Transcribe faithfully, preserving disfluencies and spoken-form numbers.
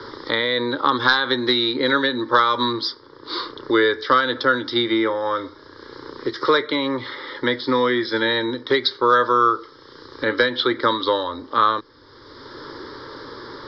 and I'm having the intermittent problems with trying to turn the T V on. It's clicking, makes noise, and then it takes forever and eventually comes on. Um,